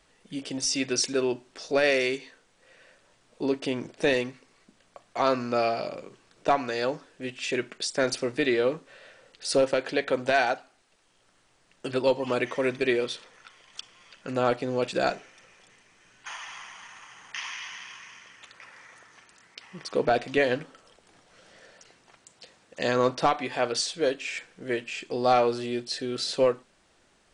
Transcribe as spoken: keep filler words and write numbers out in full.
you can see this little play looking thing on the thumbnail, which stands for video. So if I click on that, it will open my recorded videos, and now I can watch that. Let's go back again, and on top you have a switch which allows you to sort